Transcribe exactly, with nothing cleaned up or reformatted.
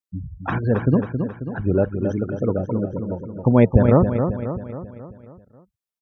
Como de terror.